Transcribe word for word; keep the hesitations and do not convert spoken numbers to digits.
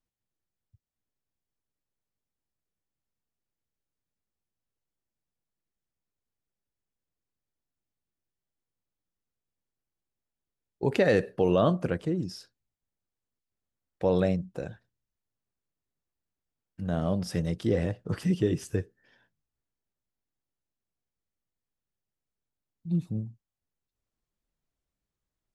O que é? Polantra? Que é isso? Polenta. Não, não sei nem o que é. O que que é isso? Uhum.